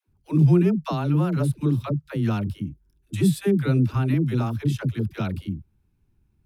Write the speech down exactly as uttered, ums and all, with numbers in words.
انہوں نے پالوا رسم الخط تیار کی، جس سے گرنتھا نے بالآخر شکل اختیار کی۔